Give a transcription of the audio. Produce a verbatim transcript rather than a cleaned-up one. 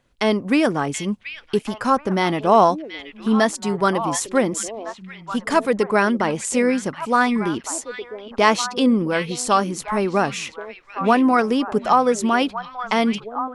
And realizing, if he caught the man at all, he must do one of his sprints, he covered the ground by a series of flying leaps, dashed in where he saw his prey rush, one more leap with all his might, and